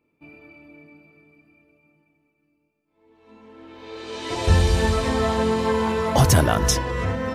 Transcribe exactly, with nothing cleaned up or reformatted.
Otterland.